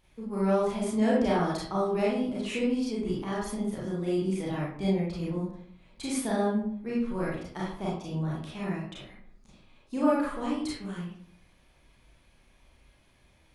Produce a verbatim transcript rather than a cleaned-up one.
The world has no doubt already attributed the absence of the ladies at our dinner table to some report affecting my character. You are quite right.